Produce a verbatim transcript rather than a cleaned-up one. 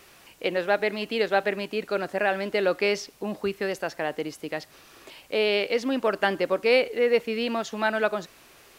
eh, nos va a permitir, os va a permitir conocer realmente lo que es un juicio de estas características. Eh, es muy importante. ¿Por qué decidimos sumárnoslo a